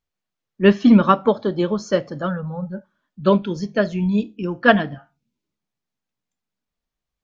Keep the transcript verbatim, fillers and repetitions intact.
Le film rapporte de recettes dans le monde, dont aux États-Unis et au Canada.